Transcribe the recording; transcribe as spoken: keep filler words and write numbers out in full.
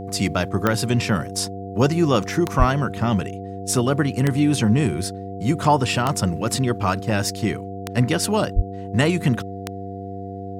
To you by Progressive Insurance. Whether you love true crime or comedy, celebrity interviews or news, you call the shots on what's in your podcast queue. And guess what? Now you can